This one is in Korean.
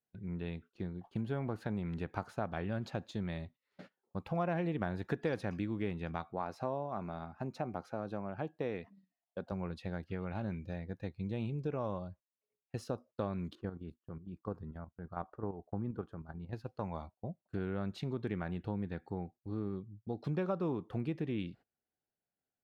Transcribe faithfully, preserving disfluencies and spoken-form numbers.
인제 그 김소영 박사님 인제 박사 말년차쯤에 뭐 통화를 할 일이 많아서 그때가 제가 미국에 인제 막 와서 아마 한참 박사과정을 할 때였던 걸로 제가 기억을 하는데 그때 굉장히 힘들어했었던 기억이 좀 있거든요. 그리고 앞으로 고민도 좀 많이 했었던 것 같고 그런 친구들이 많이 도움이 됐고 그 뭐 군대 가도 동기들이